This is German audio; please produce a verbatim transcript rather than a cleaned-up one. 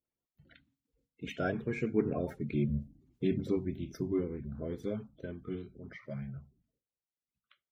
Die Steinbrüche wurden aufgegeben, ebenso wie die zugehörigen Häuser, Tempel und Schreine.